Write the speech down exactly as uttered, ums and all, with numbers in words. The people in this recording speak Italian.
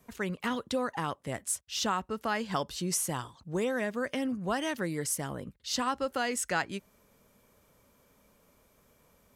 offering outdoor outfits, Shopify helps you sell. Wherever and whatever you're selling, Shopify's got you.